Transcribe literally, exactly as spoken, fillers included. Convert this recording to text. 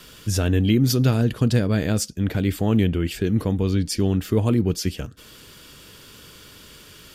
Seinen Lebensunterhalt konnte er aber erst in Kalifornien durch Filmkomposition für Hollywood sichern.